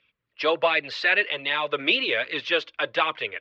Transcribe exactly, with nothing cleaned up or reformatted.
Joe Biden said it, and now the media is just adopting it.